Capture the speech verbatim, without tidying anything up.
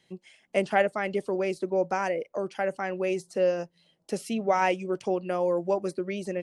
and try to find different ways to go about it, or try to find ways to to see why you were told no, or what was the reason.